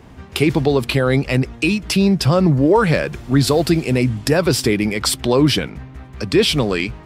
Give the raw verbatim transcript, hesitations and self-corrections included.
capable of carrying an eighteen ton warhead, resulting in a devastating explosion. Additionally,